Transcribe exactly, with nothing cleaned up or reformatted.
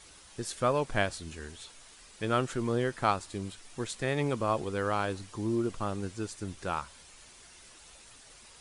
His fellow passengers, in unfamiliar costumes, were standing about with their eyes glued upon the distant dock.